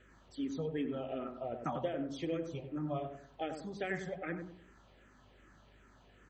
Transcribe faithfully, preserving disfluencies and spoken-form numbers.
几艘这个呃呃导弹巡逻艇，那么呃苏三十 M